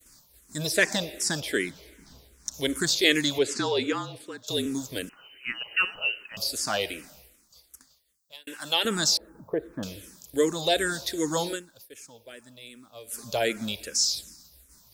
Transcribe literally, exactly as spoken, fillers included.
In the second century, when Christianity was still a young, fledgling movement in society, an anonymous Christian wrote a letter to a Roman official by the name of Diognetus.